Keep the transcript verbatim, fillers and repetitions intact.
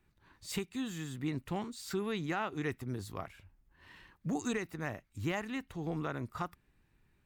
sekiz yüz bin ton sıvı yağ üretimimiz var. Bu üretime yerli tohumların katkı